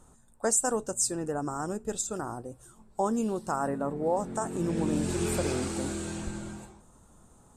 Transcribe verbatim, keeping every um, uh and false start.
Questa rotazione della mano è personale, ogni nuotare la ruota in un momento differente.